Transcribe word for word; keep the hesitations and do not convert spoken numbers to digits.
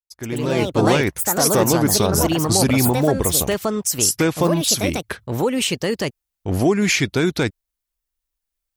Калинайт Лайт становится зримым образом. Стефан Цвейг. Стефан Цвейг. Волю считают одним. Волю считают одним.